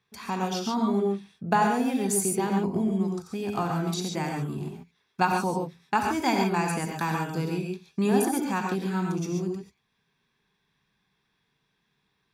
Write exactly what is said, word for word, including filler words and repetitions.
تلاش‌هامون برای رسیدن به اون نقطه آرامش درونیه. و خب وقتی در این وضعیت قرار داری نیاز به تغییر هم وجود